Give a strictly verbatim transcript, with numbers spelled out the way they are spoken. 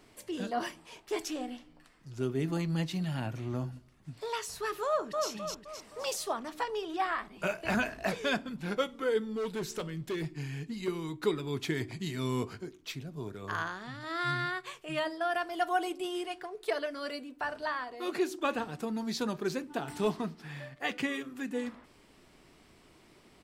Spillo, uh, piacere. Dovevo immaginarlo. La sua voce mi suona familiare. Beh, modestamente, io con la voce, io ci lavoro. Ah, e allora me lo vuole dire con chi ho l'onore di parlare? Oh, che sbadato, non mi sono presentato. È che, vede...